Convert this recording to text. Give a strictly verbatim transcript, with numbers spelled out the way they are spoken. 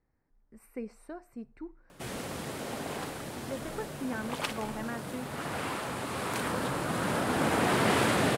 C'est ça, c'est tout. Je sais pas s'il y en a qui vont vraiment suivre.